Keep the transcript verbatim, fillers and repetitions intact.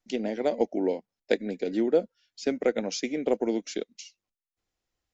i negre o color, tècnica lliure, sempre que no siguin reproduccions.